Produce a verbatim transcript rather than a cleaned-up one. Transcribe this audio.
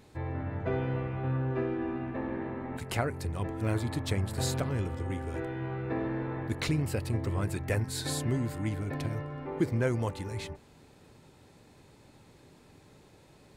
The character knob allows you to change the style of the reverb. The clean setting provides a dense, smooth reverb tail with no modulation.